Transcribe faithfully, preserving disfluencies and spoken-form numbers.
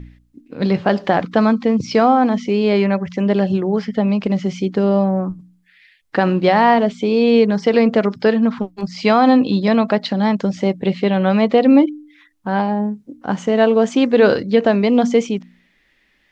Le falta harta mantención, así, hay una cuestión de las luces también que necesito cambiar, así, no sé, los interruptores no funcionan y yo no cacho nada, entonces prefiero no meterme a, a hacer algo así, pero yo también no sé si